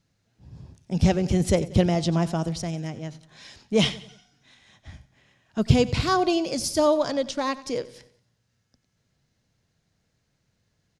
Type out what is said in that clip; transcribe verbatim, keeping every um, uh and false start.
And Kevin can say, can imagine my father saying that, yes. Yeah. Okay, pouting is so unattractive.